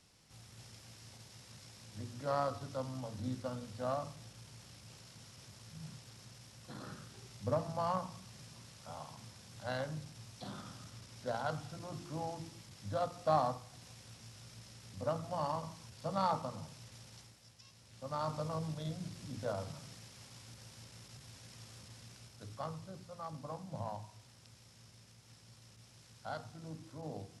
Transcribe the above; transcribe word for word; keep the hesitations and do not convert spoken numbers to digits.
जिज्ञासितम अधीतं च Brahma uh, and the absolute truth, Jat Tat, Brahma Sanatana. Sanatana means eternal. The conception of Brahma, absolute truth,